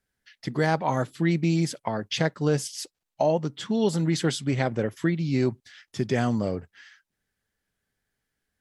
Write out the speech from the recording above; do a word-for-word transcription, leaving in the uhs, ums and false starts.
to grab our freebies, our checklists, all the tools and resources we have that are free to you to download.